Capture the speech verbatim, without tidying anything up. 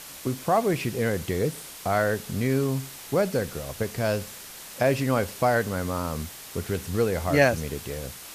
we probably should introduce our new weather girl because, as you know, I fired my mom, which was really hard yes. for me to do.